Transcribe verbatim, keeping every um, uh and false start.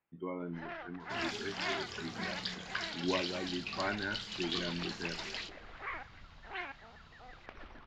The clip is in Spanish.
situada en el extremo sureste de la isla guadalupana de Gran Bretaña.